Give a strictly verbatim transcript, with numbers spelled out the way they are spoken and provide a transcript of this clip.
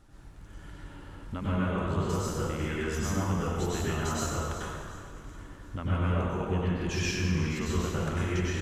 Nama jako zastaví je znamo da postoji nastavak. Nama jako ognjeti tišinu i izostatak riječi